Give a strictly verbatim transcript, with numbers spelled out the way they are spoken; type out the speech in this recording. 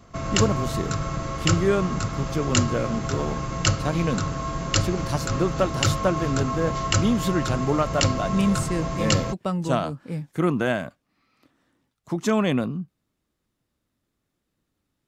이번에 보세요. 김기현 국정원장도 자기는 지금 다섯, 넉 달, 다섯 달 됐는데 민수를 잘 몰랐다는 거 아니에요? 민수, 예, 예. 국방부. 자, 예. 그런데 국정원에는